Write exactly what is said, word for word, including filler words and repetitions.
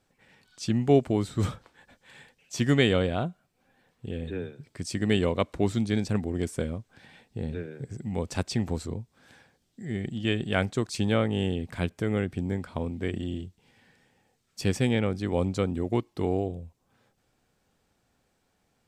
진보 보수 지금의 여야 예, 네. 그 지금의 여가 보수인지는 잘 모르겠어요. 예, 네. 뭐 자칭 보수 이게 양쪽 진영이 갈등을 빚는 가운데 이 재생에너지 원전 요것도